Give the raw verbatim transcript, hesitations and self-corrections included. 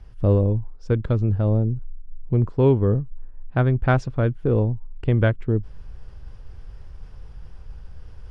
"Fellow," said Cousin Helen, when Clover, having pacified Phil, came back to her